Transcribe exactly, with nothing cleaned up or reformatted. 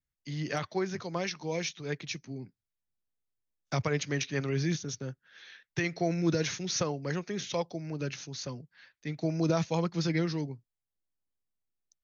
E a coisa que eu mais gosto é que, tipo, aparentemente que nem no Resistance, né? Tem como mudar de função, mas não tem só como mudar de função. Tem como mudar a forma que você ganha o jogo.